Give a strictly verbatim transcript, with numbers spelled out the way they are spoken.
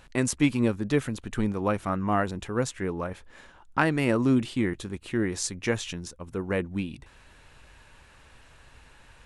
And speaking of the difference between the life on Mars and terrestrial life, I may allude here to the curious suggestions of the red weed.